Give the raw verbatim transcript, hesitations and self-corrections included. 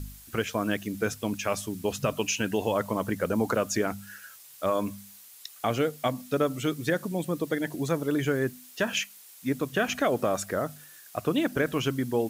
prešla nejakým testom času dostatočne dlho, ako napríklad demokracia. Um, a, že, a teda, že s Jakubom sme to tak nejako uzavreli, že je, ťaž, je to ťažká otázka a to nie je preto, že by bol